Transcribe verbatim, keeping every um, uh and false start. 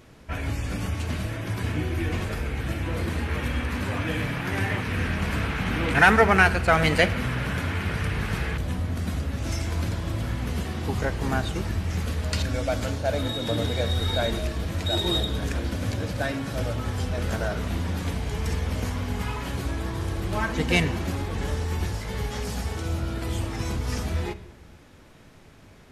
राम्रो बनाएको छ चाउमिन चाहिँ। कुखुराको मासु बादमा साह्रै मिठो बनाउने क्या टाइम टाइम छ खानाहरू। चिकन